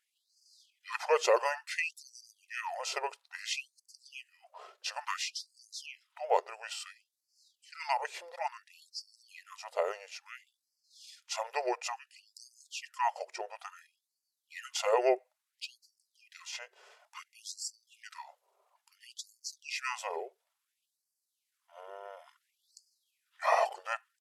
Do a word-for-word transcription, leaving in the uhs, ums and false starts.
일부가 작은 케이크는요, 한 새벽 네 시거든요. 지금 날씨 또 만들고 있어요. 일어나기 힘들었는데 아주 다행이지만 잠도 못 자고 질까 걱정도 되네요. 이런 자영업 다시 만들 수 있습니다. 조심하세요. 음, 야 근데